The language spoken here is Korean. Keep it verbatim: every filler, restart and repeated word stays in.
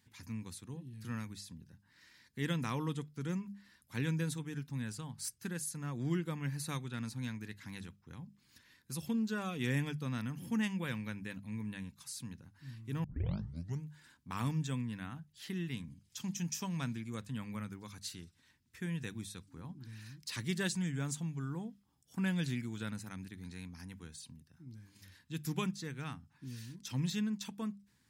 받은 것으로 예. 드러나고 있습니다. 그러니까 이런 나홀로족들은 관련된 소비를 통해서 스트레스나 우울감을 해소하고자 하는 성향들이 강해졌고요. 그래서 혼자 여행을 떠나는 혼행과 연관된 언급량이 컸습니다. 음. 이런 묵은 마음 정리나 힐링, 청춘 추억 만들기 같은 연관어들과 같이 표현이 되고 있었고요. 네. 자기 자신을 위한 선물로 혼행을 즐기고자 하는 사람들이 굉장히 많이 보였습니다. 네. 이제 두 번째가 네. 점심은 첫 번